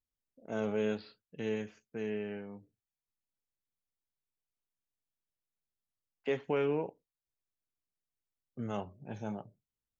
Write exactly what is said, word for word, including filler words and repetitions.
A ver, este, ¿qué juego? No, ese no.